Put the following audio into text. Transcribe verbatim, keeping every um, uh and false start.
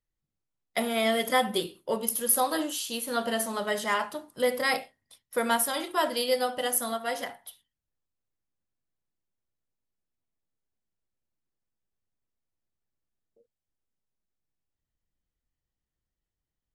É, letra D. Obstrução da justiça na Operação Lava Jato. Letra E. Formação de quadrilha na Operação Lava Jato.